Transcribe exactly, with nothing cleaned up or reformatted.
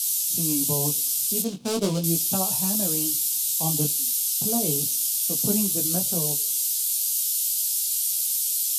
singing bowl. Even further, when you start hammering on the play, so putting the metal